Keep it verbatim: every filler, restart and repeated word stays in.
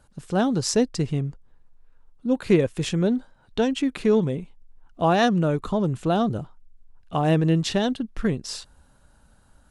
The flounder said to him, "Look here, fisherman, don't you kill me. I am no common flounder. I am an enchanted prince."